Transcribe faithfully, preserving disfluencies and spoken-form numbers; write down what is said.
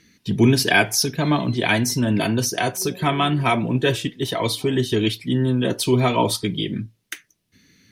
Die Bundesärztekammer und die einzelnen Landesärztekammern haben unterschiedlich ausführliche Richtlinien dazu herausgegeben.